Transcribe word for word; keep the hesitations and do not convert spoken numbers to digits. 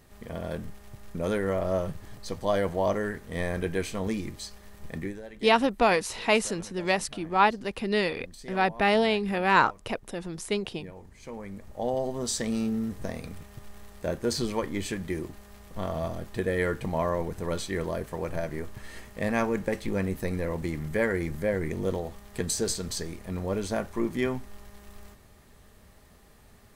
uh, another uh, supply of water and additional leaves. And do that again. The other boats hastened to the rescue right at the canoe, and by bailing her out, kept her from sinking. You know, showing all the same thing, that this is what you should do uh, today or tomorrow with the rest of your life or what have you. And I would bet you anything there will be very, very little consistency. And what does that prove you?